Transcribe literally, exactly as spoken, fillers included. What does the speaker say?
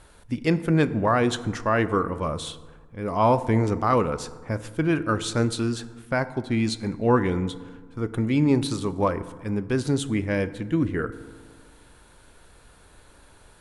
The infinite wise contriver of us, and all things about us, hath fitted our senses, faculties, and organs to the conveniences of life and the business we had to do here.